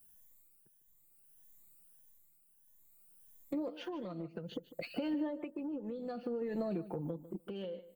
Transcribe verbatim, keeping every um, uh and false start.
もうそうなんですよ。潜在的にみんなそういう能力を持ってて、